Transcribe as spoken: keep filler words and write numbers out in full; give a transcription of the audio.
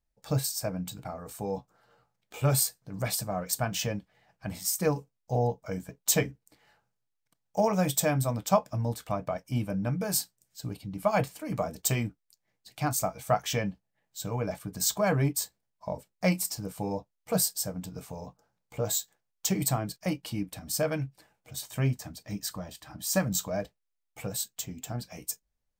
plus seven to the power of four, plus the rest of our expansion, and it's still all over two. All of those terms on the top are multiplied by even numbers, so we can divide three by the two to cancel out the fraction, so we're left with the square root of eight to the four plus seven to the four plus two times eight cubed times seven plus three times eight squared times seven squared plus two times eight.